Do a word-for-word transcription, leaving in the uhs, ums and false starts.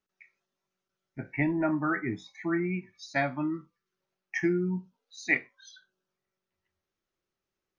The pin number is three seven two six.